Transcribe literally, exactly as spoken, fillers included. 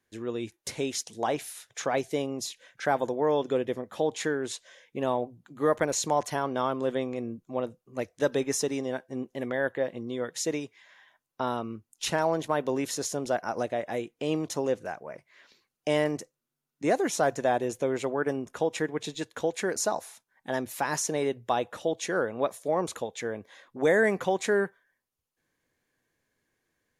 really taste life, try things, travel the world, go to different cultures. You know, grew up in a small town. Now I'm living in one of like the biggest city in in, in America, in New York City. Um, challenge my belief systems. I, I like I, I aim to live that way. And the other side to that is there's a word in cultured, which is just culture itself. And I'm fascinated by culture and what forms culture and where in culture